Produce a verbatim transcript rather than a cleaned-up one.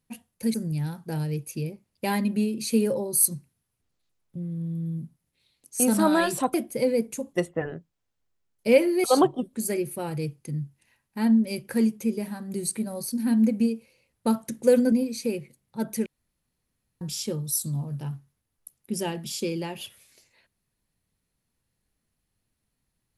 taşın ya davetiye. Yani bir şeyi olsun. Hmm, sana İnsanlara ait. saklı Evet, evet çok desin. evet Saklamak çok güzel ifade ettin. Hem e, kaliteli hem düzgün olsun hem de bir baktıklarında ne şey hatırlayan bir şey olsun orada. Güzel bir şeyler.